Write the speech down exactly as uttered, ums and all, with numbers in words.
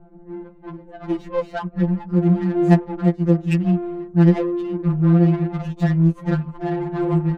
Załączyło się pewnego dnia, zakupać do drzwi, należy ci powolę i wypożyczalni strachów telefonowych.